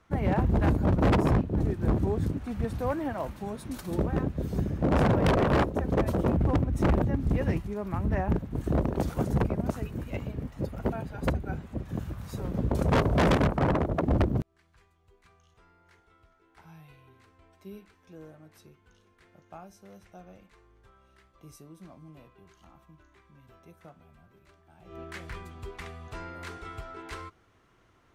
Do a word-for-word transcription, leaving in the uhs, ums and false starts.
Ja, der kommer til at se, når løbet af påsken. De bliver stående hen over påsken, håber jeg. Så jeg vil til at kigge på dem og tælle dem. Jeg ved ikke lige, hvor mange der er. Jeg tror også, der gemmer sig ind herhenne. Det tror jeg faktisk også, der gør. Så. Ej, det glæder jeg mig til. Og bare sidde og slappe af. Det ser ud som om hun er i biografen. Men det kommer jeg nok ikke. Nej, det gør jeg ikke.